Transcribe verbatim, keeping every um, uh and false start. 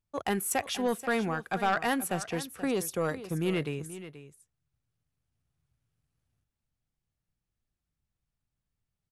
and sexual framework of our ancestors' prehistoric communities.